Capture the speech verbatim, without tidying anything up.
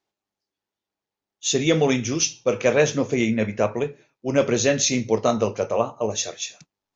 Seria molt injust perquè res no feia inevitable una presència important del català a la xarxa.